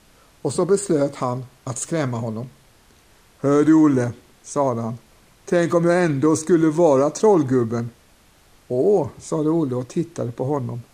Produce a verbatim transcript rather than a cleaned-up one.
och så beslöt han att skrämma honom. Hör du Olle, sa han. Tänk om jag ändå skulle vara trollgubben. Åh, sa Olle och tittade på honom.